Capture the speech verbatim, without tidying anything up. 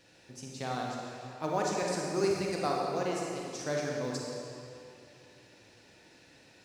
the Teen Challenge, I want you guys to really think about what is it that you treasure most.